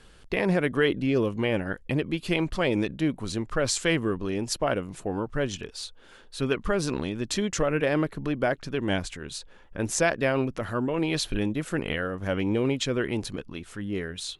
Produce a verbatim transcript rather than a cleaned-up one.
Dan had a great deal of manner, and it became plain that Duke was impressed favorably in spite of former prejudice, so that presently the two trotted amicably back to their masters, and sat down with the harmonious but indifferent air of having known each other intimately for years.